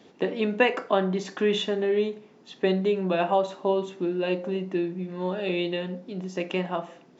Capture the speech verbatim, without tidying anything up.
The impact on discretionary spending by households will likely to be more evident in the second half